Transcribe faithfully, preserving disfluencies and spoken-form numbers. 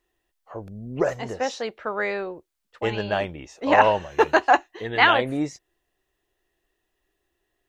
Horrendous. Especially Peru twenty in the nineties. Yeah. Oh my goodness. In the nineties.